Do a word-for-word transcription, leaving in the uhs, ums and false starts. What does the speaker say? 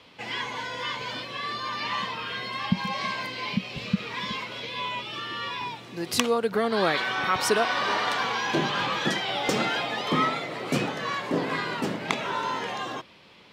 The two oh to Groeneweg, pops it up.